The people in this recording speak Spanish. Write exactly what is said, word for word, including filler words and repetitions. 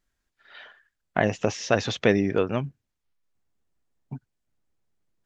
a estas, a esos pedidos, ¿no?